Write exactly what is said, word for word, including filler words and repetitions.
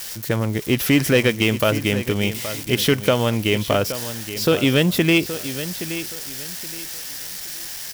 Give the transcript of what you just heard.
come on, it feels like a Game Pass game to me. It should come on Game Pass. So eventually,